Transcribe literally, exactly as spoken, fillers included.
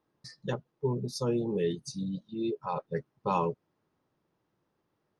一般雖未至於壓力爆